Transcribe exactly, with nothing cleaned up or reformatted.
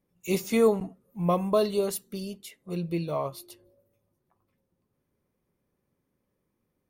If you mumble your speech will be lost.